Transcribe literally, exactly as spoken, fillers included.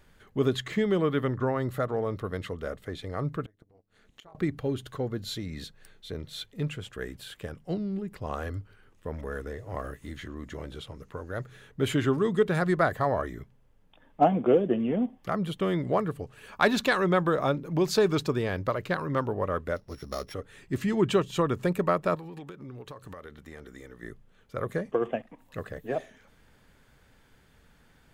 With its cumulative and growing federal and provincial debt facing unpredictable, choppy post-COVID seas, since interest rates can only climb from where they are. Yves Giroux joins us on the program. Mister Giroux, good to have you back. How are you? I'm good, and you? I'm just doing wonderful. I just can't remember, uh, we'll save this to the end, but I can't remember what our bet was about. So if you would just sort of think about that a little bit, and we'll talk about it at the end of the interview. Is that okay? Perfect. Okay. Yep.